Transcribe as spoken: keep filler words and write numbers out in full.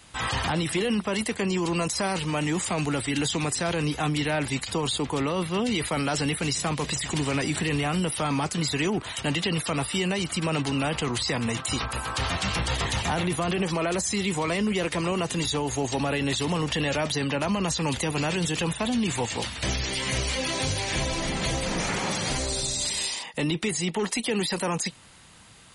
Any ivelany paritaka ny horonan-tsary maneho fa mbola velona somatsara ny amiral Viktor Sokolov efa nilaza nefa ny sampam-pitsikilovana Ukrainiana fa matin'izy ireo nandritra ny fanafiana ity manamboninaitra Rosiana ity. Ary ny vandreny avy malala sy Rivolain no iaraka aminao anatin'izao vaovao maraina izao manohitra ny arabo izay mindrana manasanao mitiavana ary njoitra amin'ny farany vaovao. Ny pejy politika no isantarantsika